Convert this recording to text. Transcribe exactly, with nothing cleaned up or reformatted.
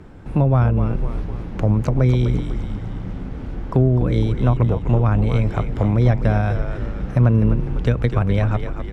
เมื่อวานผมต้องไปกู้ไอ้นอกระบบเมื่อวานนี้เองครับผมไม่อยากจะให้มันเยอะไปกว่านี้ครับ